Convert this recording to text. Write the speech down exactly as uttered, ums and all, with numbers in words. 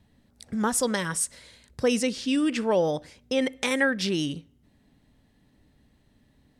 Muscle mass plays a huge role in energy.